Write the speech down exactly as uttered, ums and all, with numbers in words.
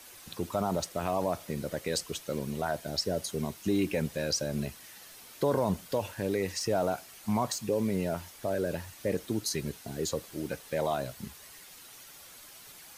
kun Kanadasta vähän avattiin tätä keskustelua, niin lähdetään sieltä suunnalta liikenteeseen, niin Toronto, eli siellä Max Domi ja Tyler Bertuzzi, nyt nämä isot uudet pelaajat, niin